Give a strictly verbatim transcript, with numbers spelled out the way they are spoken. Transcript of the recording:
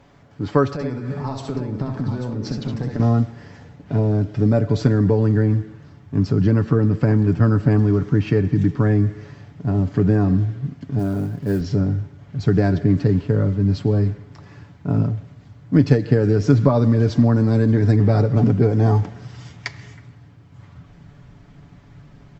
was first taken to the hospital in Tompkinsville and since been taken on uh, to the medical center in Bowling Green. And so Jennifer and the family, the Turner family, would appreciate if you'd be praying uh, for them uh, as, uh, as her dad is being taken care of in this way. Uh, let me take care of this. This bothered me this morning. I didn't do anything about it, but I'm going to do it now.